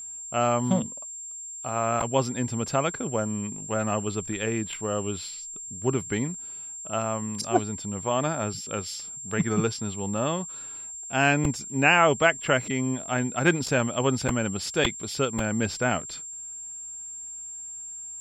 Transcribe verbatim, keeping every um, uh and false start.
Um, hmm. uh, I wasn't into Metallica when when I was of the age where I was would have been. Um, I was into Nirvana, as as regular listeners will know. And now backtracking, I I didn't say I wouldn't say I made a mistake, but certainly I missed out.